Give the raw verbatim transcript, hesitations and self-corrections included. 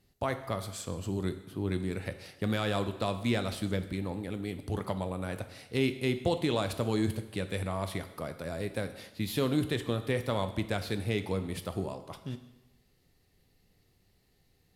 paikkaansa, se on suuri, suuri virhe. Ja me ajaudutaan vielä syvempiin ongelmiin purkamalla näitä. Ei, ei potilaista voi yhtäkkiä tehdä asiakkaita. Ja ei tä, siis se on yhteiskunnan tehtävä pitää sen heikoimmista huolta. Hmm.